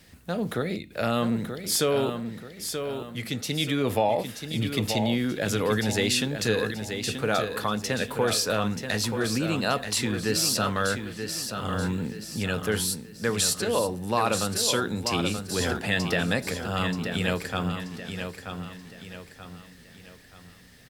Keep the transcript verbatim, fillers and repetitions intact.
Oh, great. Um, oh, great. So, um, great. so um, you continue so to evolve, you continue and you to continue evolve, as an organization, as to, an organization to put out to, content. To of course, um, content. as you were leading um, up to this summer, to this summer um, you know, there's there was you know, still a lot of uncertainty, lot of uncertainty with the pandemic. Um, you know, come, you know, come.